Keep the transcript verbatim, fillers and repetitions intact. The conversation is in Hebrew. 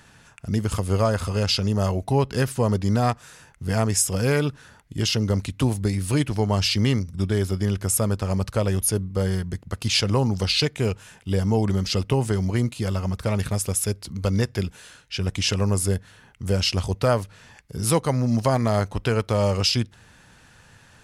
אני וחבריי אחרי השנים הארוכות, איפה המדינה ועם ישראל. יש שם גם כיתוב בעברית ובו מאשימים גדודי עז א-דין אל-קסאם את הרמטכ"ל היוצא בכישלון ובשקר לעמו ולממשלתו, ואומרים כי על הרמטכ"ל הנכנס לשאת בנטל של הכישלון הזה והשלכותיו. זו כמובן הכותרת הראשית.